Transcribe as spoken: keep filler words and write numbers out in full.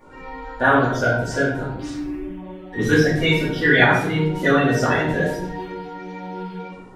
That would upset the symptoms. Is this a case of curiosity killing a scientist?